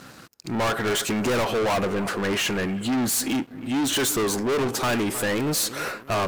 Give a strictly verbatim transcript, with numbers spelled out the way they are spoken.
marketers can get a whole lot of information and use use just those little tiny things um,